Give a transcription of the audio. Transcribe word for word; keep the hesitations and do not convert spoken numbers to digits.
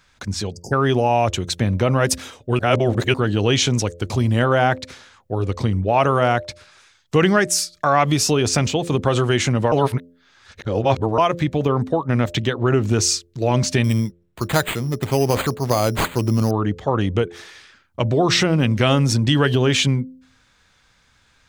concealed carry law to expand gun rights, or regulations like the Clean Air Act or the Clean Water Act. Voting rights are obviously essential for the preservation of our a lot of people, they're important enough to get rid of this longstanding protection that the filibuster provides for the minority party. But abortion and guns and deregulation,